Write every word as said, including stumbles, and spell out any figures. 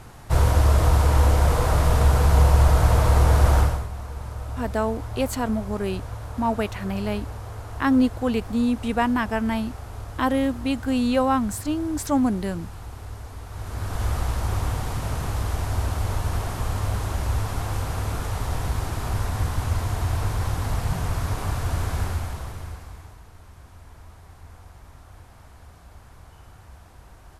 आफादाव H R महरै मावबाय थानायलाय आंनि कलिगनि बिबान नागारनाय आरो बे गैयियाव आं स्रिं स्र' मोनदों।